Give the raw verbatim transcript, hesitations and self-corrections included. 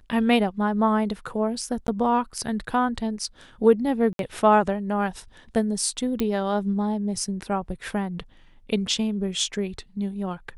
I made up my mind, of course, that the box and contents would never get farther north than the studio of my misanthropic friend in Chambers Street, New York.